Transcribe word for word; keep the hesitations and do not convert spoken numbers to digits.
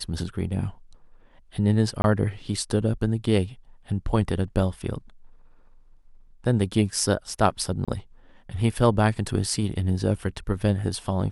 Missus Greenow, and in his ardor he stood up in the gig and pointed at Belfield. Then the gig stopped suddenly, and he fell back into his seat in his effort to prevent his falling